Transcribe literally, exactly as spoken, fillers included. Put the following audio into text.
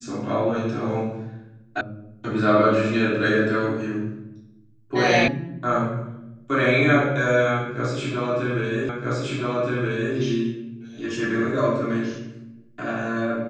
São Paulo, então eu precisava de dinheiro para ir até o Rio. É, Porém, ah, porém a- é, eu assisti pela T V, eu assisti pela T V e, e achei bem legal também.